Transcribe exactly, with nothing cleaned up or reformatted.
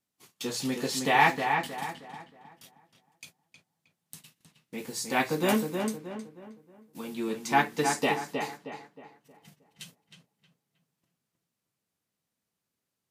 Just make a stack. Make a stack of them when you attack the stack.